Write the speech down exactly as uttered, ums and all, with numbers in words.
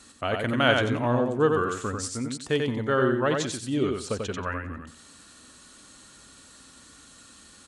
I can imagine Arnold Rivers, for instance, taking a very righteous view of such an arrangement.